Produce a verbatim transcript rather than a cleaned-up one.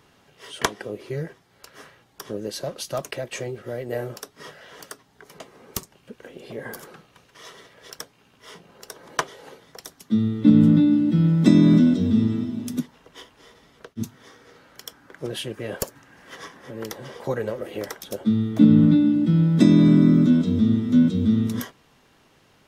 So I go here, move this up, stop capturing right now, put it right here. Well, this should be a, a quarter note right here. So.